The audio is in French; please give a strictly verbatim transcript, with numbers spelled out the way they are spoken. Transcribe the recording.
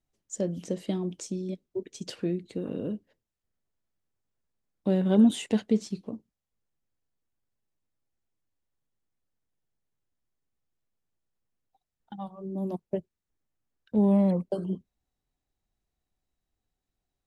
Ça, ça fait un petit, un beau petit truc. euh, Ouais, vraiment super petit, quoi. Alors, non, non, pas, ouais, pas du